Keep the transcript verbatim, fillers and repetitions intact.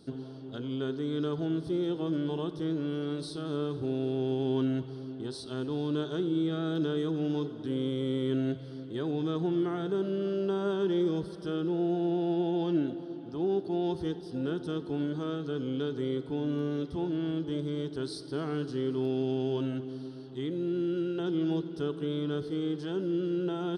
الذين هم في غمرة ساهون يسألون أيان يوم الدين يوم هم على النار يفتنون ذوقوا فتنتكم هذا الذي كنتم به تستعجلون إن المتقين في جنات